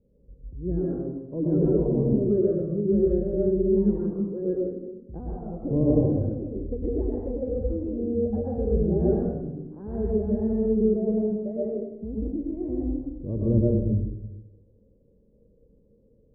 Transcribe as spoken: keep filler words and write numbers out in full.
No. Oh, no. No. God bless you.